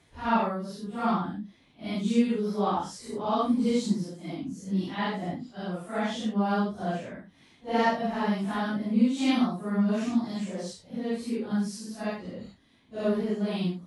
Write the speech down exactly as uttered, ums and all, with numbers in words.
power was withdrawn, and Jude was lost to all conditions of things in the advent of a fresh and wild pleasure, that of having found a new channel for emotional interest hitherto unsuspected, though it had lain